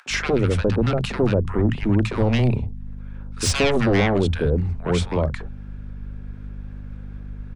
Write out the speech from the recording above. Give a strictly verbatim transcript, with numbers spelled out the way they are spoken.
Surely if I did not kill that brute, he would kill me. The soul of the law was dead, worse luck.